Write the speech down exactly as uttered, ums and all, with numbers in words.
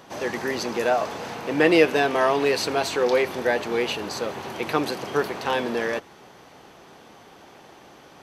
their degrees and get out. And many of them are only a semester away from graduation, so it comes at the perfect time in their